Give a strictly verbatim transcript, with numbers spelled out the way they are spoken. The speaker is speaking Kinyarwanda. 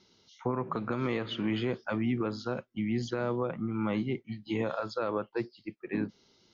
Paul Kagame yasubije abibaza ibizaba nyuma ye igihe azaba atakiri Perezida